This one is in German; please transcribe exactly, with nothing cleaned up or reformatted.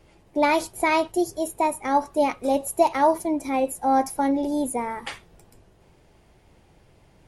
Gleichzeitig ist das auch der letzte Aufenthaltsort von Lisa.